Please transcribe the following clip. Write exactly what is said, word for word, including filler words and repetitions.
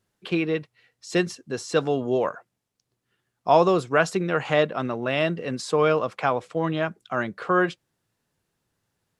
since the Civil War. All those resting their head on the land and soil of California are encouraged